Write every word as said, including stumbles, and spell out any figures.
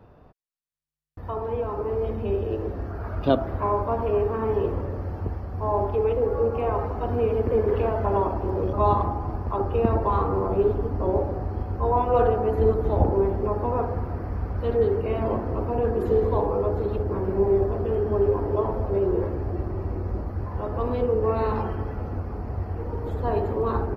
เขาไม่ยอมไม่ได้เทเองครับเขาก็เทให้พอกินไม่ถึงครึ่งแก้วก็เทให้เต็มแก้วตลอดเลยก็เอาแก้ววางไว้ที่โต๊ะเพราะว่าเราเดินไปซื้อของไงเราก็แบบจะถือแก้วแล้วก็เดินไปซื้อของแล้วเราจะหยิบมาดูก็เดินวนหลายรอบอะไรอย่างเงี้ยเราก็ไม่รู้ว่าใส่จังหวะ